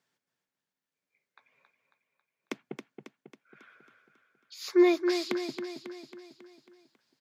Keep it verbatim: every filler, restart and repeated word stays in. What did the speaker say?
Snakes.